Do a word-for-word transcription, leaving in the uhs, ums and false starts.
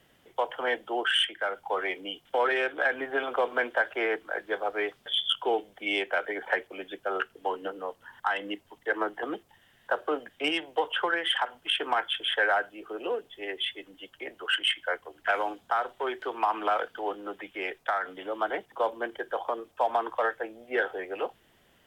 প্রথমে দোষ স্বীকার করেনি, পরে নিউজিল্যান্ড গভর্নমেন্ট তাকে যেভাবে স্কোপ দিয়ে তাদেরকে সাইকোলজিক্যাল অন্যান্য আইনি প্রক্রিয়ার মাধ্যমে তারপর এই বছরের ছাব্বিশে মার্চ সে রাজি হলো যে সে নিজেকে দোষী স্বীকার করবে এবং তারপরে তো মামলা একটু অন্যদিকে টার্ন দিল, মানে গভর্নমেন্টের তখন প্রমাণ করাটা ইজিয়ার হয়ে গেল